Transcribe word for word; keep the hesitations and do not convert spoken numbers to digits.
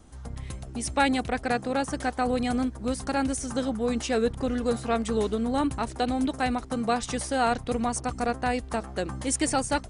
Испания прокуратурасы Каталониянын көз карандысыздыгы боюнча өткөрүлгөн сурамжылоодон улам автономдук аймактын башчысы Артур Маска карата айып такты. Эске салсак,